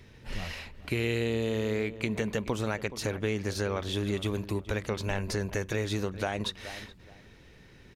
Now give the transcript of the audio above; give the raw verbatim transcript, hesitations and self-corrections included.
que, que intentem posar aquest servei des de la regidoria de joventut perquè els nens entre tres i dotze anys